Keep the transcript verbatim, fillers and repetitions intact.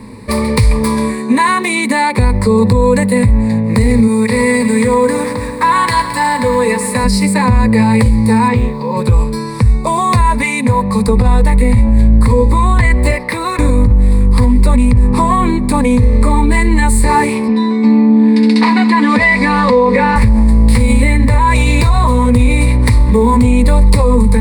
涙がこぼれて眠れぬ夜、あなたの優しさが痛いほど、お詫びの言葉だけこぼれてくる。本当に本当にごめんなさい。あなたの笑顔が消えないようにもう二度と歌